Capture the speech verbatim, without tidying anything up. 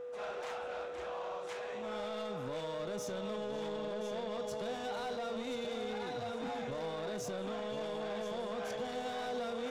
وارث نطق علوی، وارث نطق علوی.